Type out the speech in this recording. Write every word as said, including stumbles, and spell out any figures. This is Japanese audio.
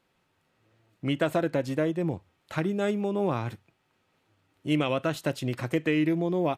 満たされた時代でも足りないものはある。今私たちに欠けているものは